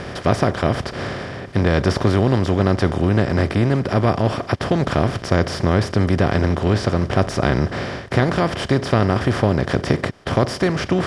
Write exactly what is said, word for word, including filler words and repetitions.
Wasserkraft. In der Diskussion um sogenannte grüne Energie nimmt aber auch Atomkraft seit neuestem wieder einen größeren Platz ein. Kernkraft steht zwar nach wie vor in der Kritik, trotzdem stuft